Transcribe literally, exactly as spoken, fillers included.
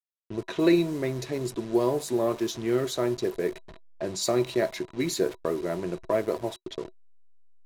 McLean maintains the world's largest neuroscientific and psychiatric research program in a private hospital.